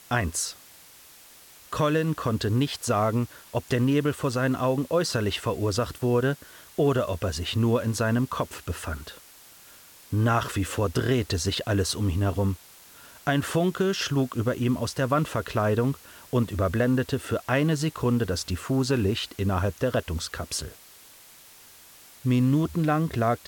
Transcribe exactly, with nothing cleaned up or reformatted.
eins. Colin konnte nicht sagen, ob der Nebel vor seinen Augen äußerlich verursacht wurde oder ob er sich nur in seinem Kopf befand. Nach wie vor drehte sich alles um ihn herum. Ein Funke schlug über ihm aus der Wandverkleidung und überblendete für eine Sekunde das diffuse Licht innerhalb der Rettungskapsel. Minutenlang lag